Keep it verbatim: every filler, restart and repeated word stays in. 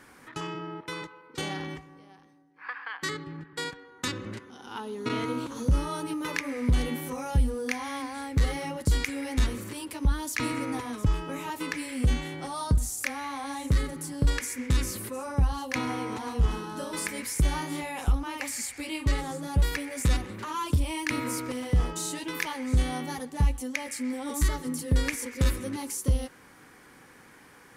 Yeah, yeah. Are you ready? Alone in my room, waiting for all your line. Babe, what you doing? I think I must leave you now. Where have you been all this time? Need to listen this for a while. Those lips, that hair, oh my gosh, it's pretty red. A lot of feelings that I can't even spell. Shouldn't find love, I'd like to let you know it's something to recycle for the next step.